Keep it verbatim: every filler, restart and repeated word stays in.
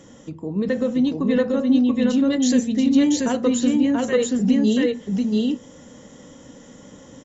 My tego wyniku wielokrotnie nie widzimy przez tydzień, albo przez więcej dni.